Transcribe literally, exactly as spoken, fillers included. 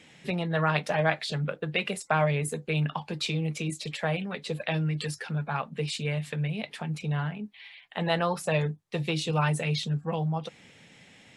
in the right direction, but the biggest barriers have been opportunities to train, which have only just come about this year for me at twenty-nine, and then also the visualization of role models.